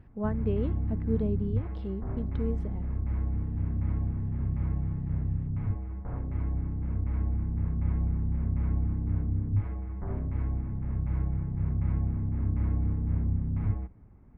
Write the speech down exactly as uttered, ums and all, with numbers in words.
One day, a good idea came into his head.